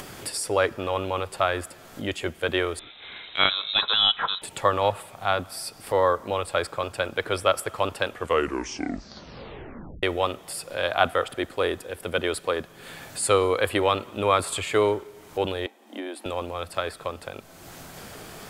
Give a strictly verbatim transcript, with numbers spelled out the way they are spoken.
to select non-monetized YouTube videos, to turn off ads for monetized content, because that's the content provider, so they want uh, adverts to be played if the video is played. So if you want no ads to show, only use non-monetized content.